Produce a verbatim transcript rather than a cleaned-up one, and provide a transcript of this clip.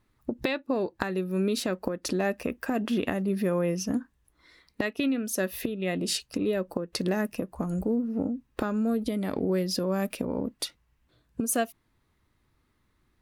Upepo alivumisha koti lake kadri alivyoweza, lakini msafiri alishikilia koti lake kwa nguvu pamoja na uwezo wake wote. Msafiri